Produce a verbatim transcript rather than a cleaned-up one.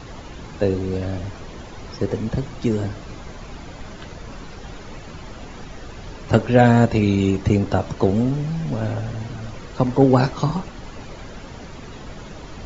từ uh, sự tỉnh thức chưa? Thật ra thì thiền tập cũng uh, không có quá khó.